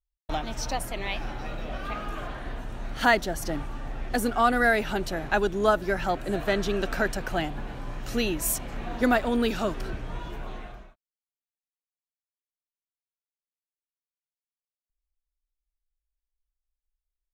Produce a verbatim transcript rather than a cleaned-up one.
It's Justin, right? Okay. Hi, Justin. As an honorary hunter, I would love your help in avenging the Kurta clan. Please, you're my only hope.